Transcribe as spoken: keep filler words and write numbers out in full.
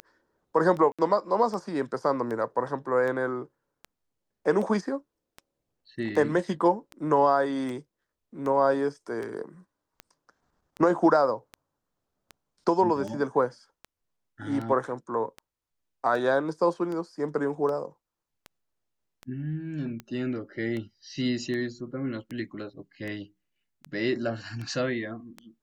Por ejemplo, nomás, nomás así, empezando, mira, por ejemplo, en el en un juicio, sí. En México no hay, no hay este, no hay jurado. Todo no. lo decide el juez. Ah. Y, por ejemplo, allá en Estados Unidos siempre hay un jurado. Mm, entiendo, ok. Sí, sí he visto también las películas, ok. Ve, la verdad no sabía.